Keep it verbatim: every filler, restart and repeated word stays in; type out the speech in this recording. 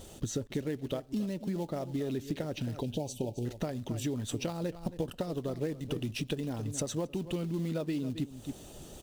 che reputa inequivocabile l'efficacia nel contrasto alla povertà e inclusione sociale apportato dal reddito di cittadinanza, soprattutto nel duemilaventi.